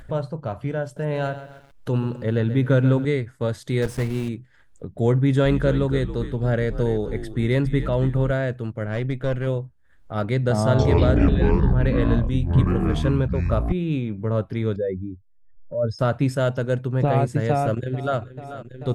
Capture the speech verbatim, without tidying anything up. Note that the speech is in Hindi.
पास तो काफी रास्ते हैं यार। तुम एलएलबी कर लोगे फर्स्ट ईयर से ही, कोर्ट भी ज्वाइन कर ज्वाइन कर लोगे तो लोगे तो तुम्हारे तो तुम्हारे तो एक्सपीरियंस भी एक्सपीरियंस भी काउंट हो रहा है, तुम पढ़ाई भी कर रहे हो। आगे दस साल के बाद तो यार तुम्हारे एलएलबी की प्रोफेशन में तो काफी बढ़ोतरी हो जाएगी। और साथ ही साथ अगर तुम्हें कहीं साथ ही सही साथ समय मिला तो